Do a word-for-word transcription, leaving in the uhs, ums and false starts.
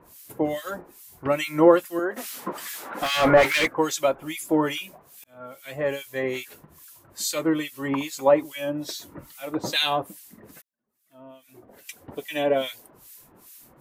four, running northward, uh, magnetic course about three forty, uh, ahead of a southerly breeze, light winds out of the south, um, looking at a